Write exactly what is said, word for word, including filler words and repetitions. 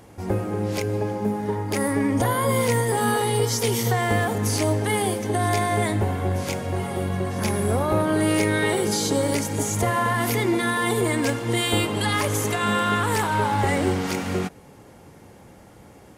And our little lives, they felt so big then. Our only riches, the stars at night and the big black sky.